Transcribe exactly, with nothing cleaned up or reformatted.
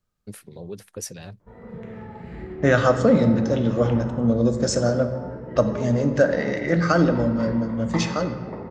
في- موجودة في كأس العالم. هي حرفيا بتقلل الروح انها تكون موجوده في كاس العالم. طب يعني انت ايه الحل؟ ما, ما, ما ما فيش حل.